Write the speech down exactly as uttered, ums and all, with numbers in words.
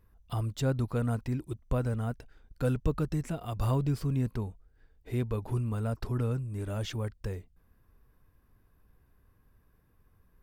आमच्या दुकानातील उत्पादनात कल्पकतेचा अभाव दिसून येतो हे बघून मला थोडं निराश वाटतंय.